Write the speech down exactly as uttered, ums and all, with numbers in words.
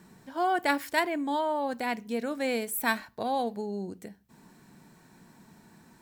ها دفتر ما در گرو صهبا بود.